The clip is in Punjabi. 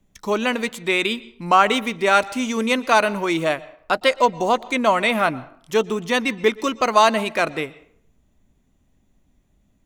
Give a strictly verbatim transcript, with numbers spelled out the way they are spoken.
ਖੋਲ੍ਹਣ ਵਿੱਚ ਦੇਰੀ ਮਾੜੀ ਵਿਦਿਆਰਥੀ ਯੂਨੀਅਨ ਕਾਰਨ ਹੋਈ ਹੈ ਅਤੇ ਉਹ ਬਹੁਤ ਘਿਣਾਉਣੇ ਹਨ ਜੋ ਦੂਜਿਆਂ ਦੀ ਬਿਲਕੁਲ ਪਰਵਾਹ ਨਹੀਂ ਕਰਦੇ।